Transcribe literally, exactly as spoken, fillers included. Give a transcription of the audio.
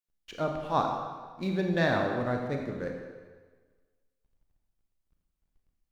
up hot, even now when I think of it.